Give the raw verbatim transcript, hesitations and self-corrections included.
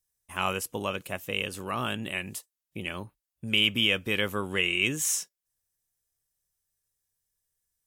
how this beloved cafe is run, and, you know, maybe a bit of a raise.